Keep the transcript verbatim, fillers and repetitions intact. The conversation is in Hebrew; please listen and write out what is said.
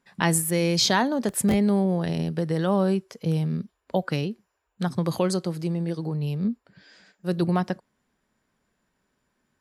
אז שאלנו את עצמנו בדלויט, אוקיי, אנחנו בכל זאת עובדים עם ארגונים, ודוגמת